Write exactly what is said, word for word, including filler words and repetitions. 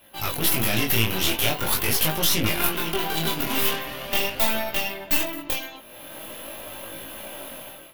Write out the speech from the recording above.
Ακούς την καλύτερη μουσική από χτες και από σήμερα.